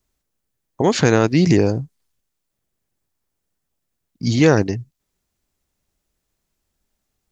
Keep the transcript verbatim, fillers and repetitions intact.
Ama fena değil ya. İyi yani.